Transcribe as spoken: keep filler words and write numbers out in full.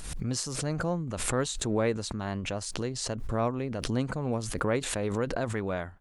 Missus Lincoln, the first to weigh this man justly, said proudly that Lincoln was the great favorite everywhere.